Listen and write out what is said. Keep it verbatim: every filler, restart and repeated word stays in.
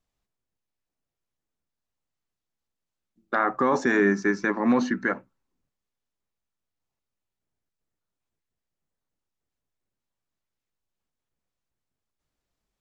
D'accord, c'est, c'est, c'est vraiment super.